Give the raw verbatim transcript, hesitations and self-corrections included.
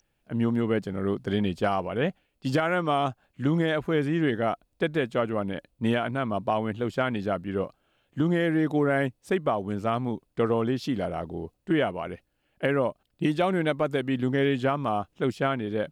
အမျိုးမျိုးပဲကျွန်တော်တို့သတင်းတွေကြားရပါတယ်ဒီကြားထဲမှာလူငယ်အဖွဲ့အစည်းတွေကတက်တက်ကြွကြွနဲ့နေရာအနှံ့မှာပါဝင်လှုပ်ရှားနေကြပြီးတော့လူငယ်တွေကိုယ်တိုင်စိတ်ပါဝင်စားမှုတော်တော်လေးရှိလာတာကိုတွေ့ရပါတယ်အဲ့တော့ဒီအကြောင်းတွေနဲ့ပတ်သက်ပြီးလူငယ်တွေကြားမှာလှုပ်ရှားနေတဲ့